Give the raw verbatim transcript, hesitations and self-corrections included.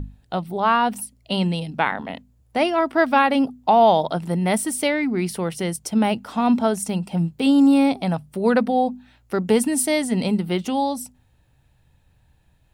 of lives and the environment. They are providing all of the necessary resources to make composting convenient and affordable for businesses and individuals.